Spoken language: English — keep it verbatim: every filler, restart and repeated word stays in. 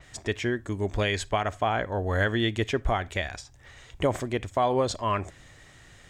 Stitcher, Google Play, Spotify, or wherever you get your podcasts. Don't forget to follow us on